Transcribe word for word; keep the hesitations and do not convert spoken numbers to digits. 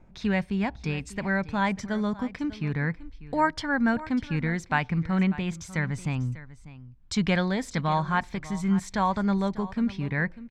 Q F E updates that were applied to the local computer or to remote computers by component-based servicing. To get a list of all hotfixes installed on the local computer,